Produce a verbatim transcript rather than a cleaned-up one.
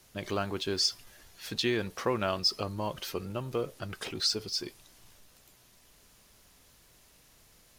ethnic languages, Fijian pronouns are marked for number and clusivity.